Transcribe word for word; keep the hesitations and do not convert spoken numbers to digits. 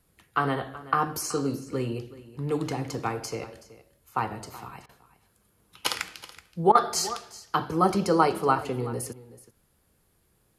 And an absolutely, no doubt about it, five out of five. What a bloody delightful afternoon this is.